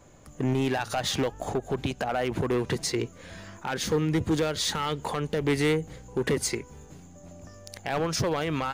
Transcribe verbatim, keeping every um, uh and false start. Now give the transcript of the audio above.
নীল আকাশ লক্ষ কোটি তারায় ভরে উঠেছে, আর সন্ধি পূজার শাঁখ ঘণ্টা বেজে উঠেছে। এমন সময় মা